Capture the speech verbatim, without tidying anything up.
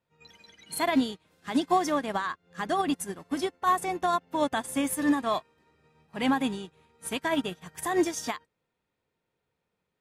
さらにカニ工場では稼働率 ろくじゅっパーセント アップを達成するなど、これまでに世界でひゃくさんじゅっしゃ、